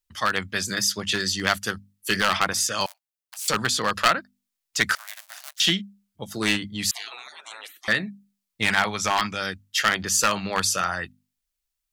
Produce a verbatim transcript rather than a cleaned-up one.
part of business, which is you have to figure out how to sell a service or a product to create a balance sheet. Hopefully you sell more than you spend. And I was on the trying to sell more side.